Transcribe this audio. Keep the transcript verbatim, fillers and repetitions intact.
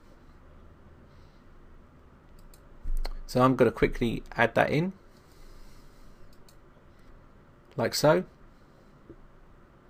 So I'm going to quickly add that in, like so.